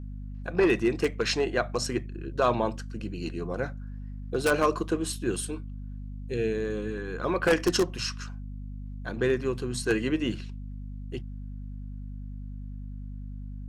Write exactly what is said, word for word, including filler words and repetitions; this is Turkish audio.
Yani belediyenin tek başına yapması daha mantıklı gibi geliyor bana. Özel halk otobüsü diyorsun. Ee, ama kalite çok düşük. Yani belediye otobüsleri gibi değil.